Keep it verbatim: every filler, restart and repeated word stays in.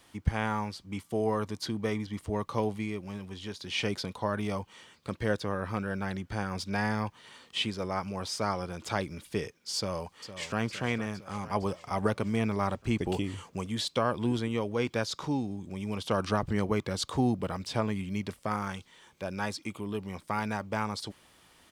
pounds before the two babies, before COVID, when it was just the shakes and cardio, compared to her one hundred ninety pounds now. She's a lot more solid and tight and fit. So, so strength so, training, so, um, I would I recommend a lot of people, when you start losing your weight, that's cool. When you want to start dropping your weight, that's cool. But I'm telling you, you need to find that nice equilibrium, find that balance to